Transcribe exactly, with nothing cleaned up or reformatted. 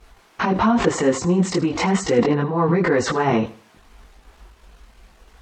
Hypothesis needs to be tested in a more rigorous way.